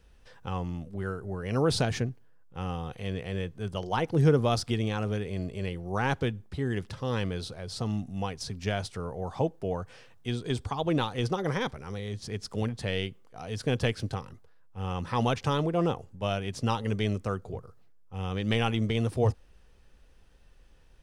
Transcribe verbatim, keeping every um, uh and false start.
Um, we're we're in a recession, uh, and and it, the likelihood of us getting out of it in, in a rapid period of time, as as some might suggest or, or hope for, is is probably not is not going to happen. I mean, it's it's going to take uh, it's going to take some time. Um, how much time, we don't know, but it's not going to be in the third quarter. Um, it may not even be in the fourth.